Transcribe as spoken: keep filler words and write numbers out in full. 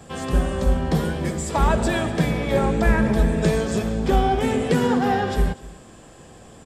It's hard to be a man when there's a gun in your hand.